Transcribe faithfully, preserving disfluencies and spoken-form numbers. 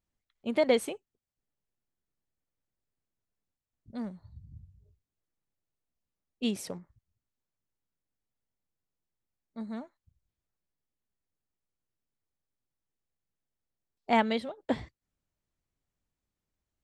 Entendesse? Hum, isso. Uhum. É a mesma?